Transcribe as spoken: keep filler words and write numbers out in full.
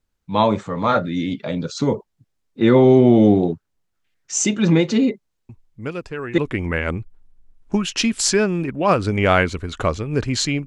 mal informado, e ainda sou, eu simplesmente Military-looking man, whose chief sin it was in the eyes of his cousin that he seemed